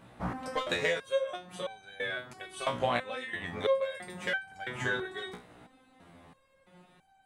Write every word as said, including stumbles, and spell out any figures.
put the heads up so that at some point later you can go back and check to make sure they're good.